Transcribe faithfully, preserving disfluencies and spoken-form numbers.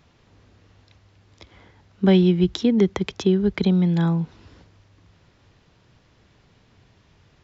боевики детективы криминал